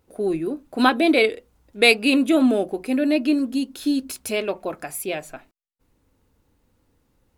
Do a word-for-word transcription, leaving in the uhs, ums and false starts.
Kikuyu, kuma bende be gin jomoko kendo ne gin gi kit telo korka siasa.